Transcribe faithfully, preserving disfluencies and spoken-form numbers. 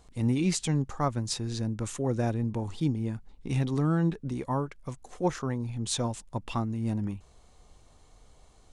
In the eastern provinces, and before that in Bohemia, he had learned the art of quartering himself upon the enemy.